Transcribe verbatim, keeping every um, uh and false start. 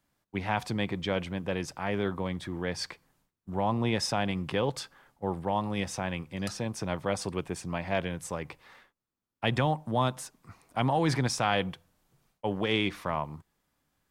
we have to make a judgment that is either going to risk wrongly assigning guilt or wrongly assigning innocence. And I've wrestled with this in my head, and it's like, I don't want, I'm always going to side away from